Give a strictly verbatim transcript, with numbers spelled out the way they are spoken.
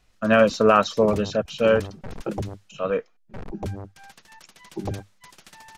I know it's the last floor of this episode, but sorry.